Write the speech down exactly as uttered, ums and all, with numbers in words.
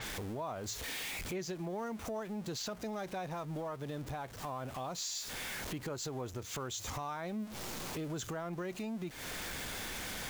was. Is it more important? Does something like that have more of an impact on us because it was the first time it was groundbreaking? Be-